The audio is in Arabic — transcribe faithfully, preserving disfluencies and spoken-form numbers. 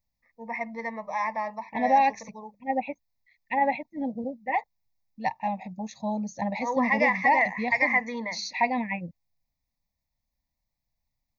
وبحب لما ابقى قاعده على البحر انا بقى اشوف عكسك، الغروب. انا بحس انا بحس ان الغروب ده، لا انا ما بحبوش خالص. انا بحس هو ان حاجه الغروب ده حاجه حاجه بياخد حزينه. ش- حاجه معايا.